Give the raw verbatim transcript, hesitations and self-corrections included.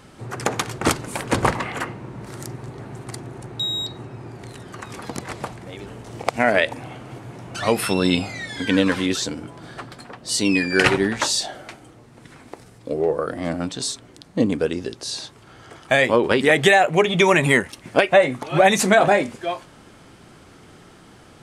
All right, hopefully we can interview some senior graders, or you know, just anybody that's. Hey, whoa, wait. Yeah, get out! What are you doing in here? Hey, hey, I need some help. Hey. Let's go.